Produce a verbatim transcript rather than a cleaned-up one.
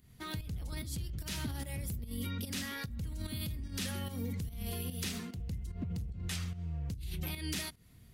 When she caught her sneaking out the window pane. And